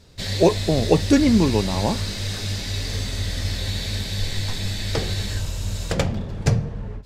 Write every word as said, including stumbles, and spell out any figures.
어, 어, 어떤 인물로 나와?